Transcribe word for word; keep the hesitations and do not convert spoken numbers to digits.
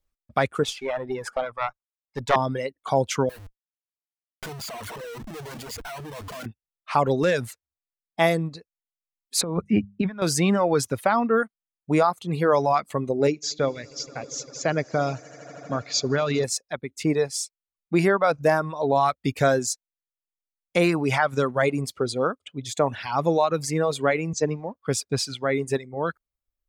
by Christianity as kind of a, the dominant cultural philosophical religious outlook on how to live. And so e- even though Zeno was the founder, we often hear a lot from the late Stoics. That's Seneca, Marcus Aurelius, Epictetus. We hear about them a lot because, A, we have their writings preserved. We just don't have a lot of Zeno's writings anymore, Chrysippus' writings anymore.